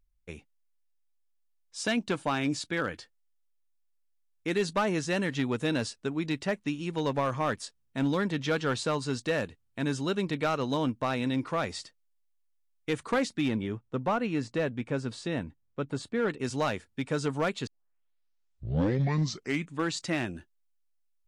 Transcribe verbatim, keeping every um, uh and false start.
A. Sanctifying Spirit. It is by His energy within us that we detect the evil of our hearts, and learn to judge ourselves as dead, and as living to God alone by and in Christ. If Christ be in you, the body is dead because of sin, but the Spirit is life because of righteousness. Romans eight verse ten.